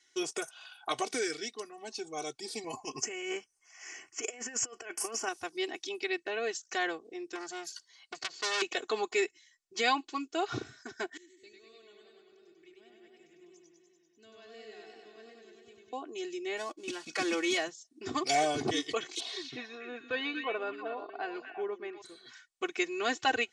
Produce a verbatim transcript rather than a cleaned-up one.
está, aparte de rico, no manches, baratísimo. Sí, sí, esa es otra cosa también, aquí en Querétaro es caro, entonces está todo caro, como que llega un punto, no vale la, no vale ni el tiempo, ni el dinero, ni las calorías, ¿no? Ah, ok. Porque estoy engordando a lo puro menso, porque no está rico,